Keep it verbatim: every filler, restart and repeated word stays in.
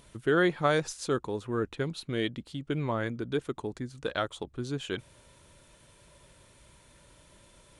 The very highest circles were attempts made to keep in mind the difficulties of the axle position.